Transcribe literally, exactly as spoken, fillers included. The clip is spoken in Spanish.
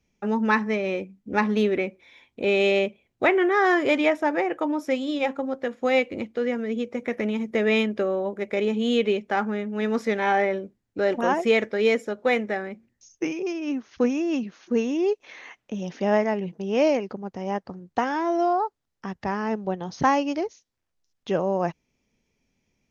Estamos más de, más libre. Eh, bueno, nada, quería saber cómo seguías, cómo te fue, que en estos días me dijiste que tenías este evento o que querías ir y estabas muy, muy emocionada del, lo del Ay, concierto y eso, cuéntame. sí, fui, fui, eh, fui a ver a Luis Miguel, como te había contado, acá en Buenos Aires. Yo